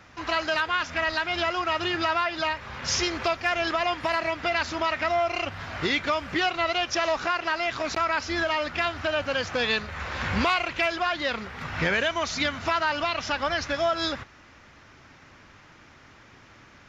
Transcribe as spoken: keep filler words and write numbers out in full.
Central de la Máscara en la media luna, dribla, baila sin tocar el balón para romper a su marcador y con pierna derecha alojarla lejos, ahora sí, del alcance de Ter Stegen. Marca el Bayern, que veremos si enfada al Barça con este gol.